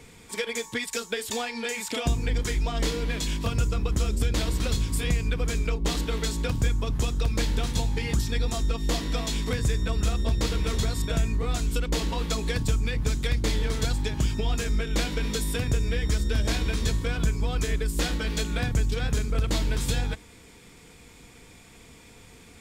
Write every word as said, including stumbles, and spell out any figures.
Gotta get peace cause they swing knees. Come nigga beat my hood and for nothing but thugs and hustlers. Saying never been no buster and stuff it but fuck em and dump em. Bitch nigga motherfucker. Prison don't love em, put them to rest and run. So the popo don't catch up, nigga can't be arrested. One in eleven, but send the niggas to heaven. You felon, one eighty-seven, eleven, dreading, better from the seven.